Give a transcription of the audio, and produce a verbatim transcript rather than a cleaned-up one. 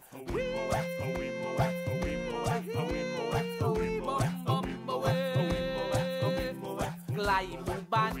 ใกล้หมู่บ้าน